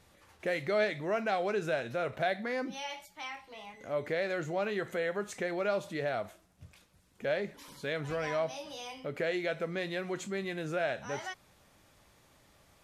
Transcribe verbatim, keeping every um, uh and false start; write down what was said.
Okay, go ahead. Run down. What is that? Is that a Pac-Man? Yeah, it's Pac-Man. Okay, there's one of your favorites. Okay, what else do you have? Okay, Sam's I running off. Minion. Okay, you got the Minion. Which Minion is that? That's